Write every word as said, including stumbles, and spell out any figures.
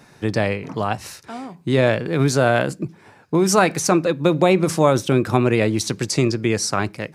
day life. Oh. Yeah, it was a... It was like something, but way before I was doing comedy, I used to pretend to be a psychic.